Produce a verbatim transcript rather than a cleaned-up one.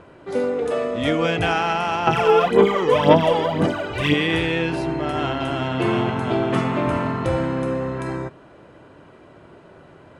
You and I were all his mind.